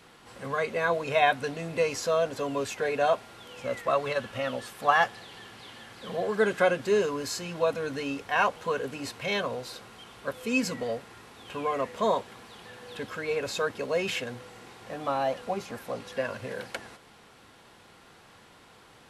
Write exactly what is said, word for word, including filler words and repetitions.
And right now we have the noonday sun. It's almost straight up, so that's why we have the panels flat. And what we're going to try to do is see whether the output of these panels are feasible to run a pump to create a circulation in my oyster floats down here.